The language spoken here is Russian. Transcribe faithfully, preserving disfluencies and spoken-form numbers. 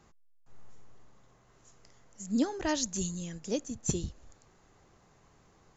с днем рождения для детей